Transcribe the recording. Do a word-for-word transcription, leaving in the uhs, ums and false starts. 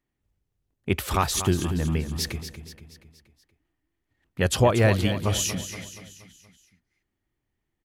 Et frastødende menneske. Jeg tror, jeg er leversyg.